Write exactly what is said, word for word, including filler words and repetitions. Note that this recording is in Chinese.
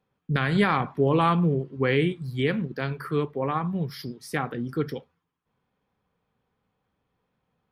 南亚柏拉木为野牡丹科柏拉木属下的一个种。